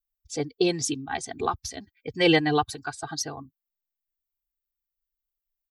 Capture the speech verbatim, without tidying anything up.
sen ensimmäisen lapsen. Et neljännen lapsen kanssahan se on